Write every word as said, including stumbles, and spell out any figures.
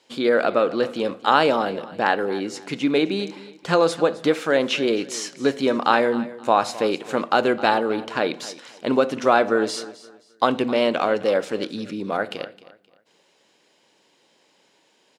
here about lithium-ion batteries. Could you maybe tell us what differentiates lithium iron phosphate from other battery types and what the drivers on demand are there for the E V market?